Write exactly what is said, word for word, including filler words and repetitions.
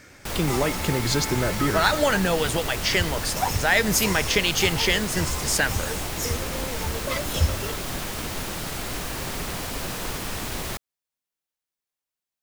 light can exist in that beard. What I want to know is what my chin looks like, because I haven't seen my chinny chin chin since December.